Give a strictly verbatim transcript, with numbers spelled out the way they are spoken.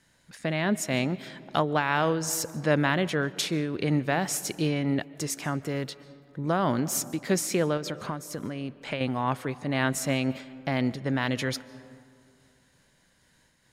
financing allows the manager to invest in discounted loans because C L Os are constantly paying off, refinancing, and the managers